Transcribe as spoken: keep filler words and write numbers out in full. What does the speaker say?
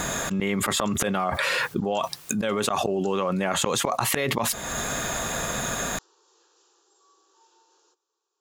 name for something or what, there was a whole load on there. So it's what a thread with